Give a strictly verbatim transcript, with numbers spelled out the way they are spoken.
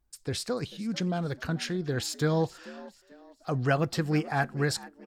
there's still a huge amount of the country. There's still a relatively at-risk